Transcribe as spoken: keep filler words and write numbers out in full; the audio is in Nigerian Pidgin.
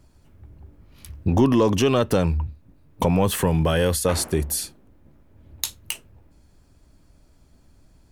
Goodluck Jonathan comot from Bayelsa State.